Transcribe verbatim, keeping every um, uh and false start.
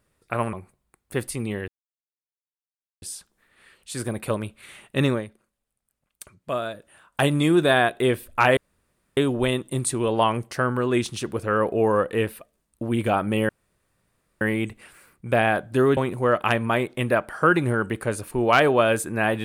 I don't know, fifteen years. She's going to kill me. Anyway, but I knew that if I went into a long-term relationship with her, or if we got married, that there was a point where I might end up hurting her because of who I was, and I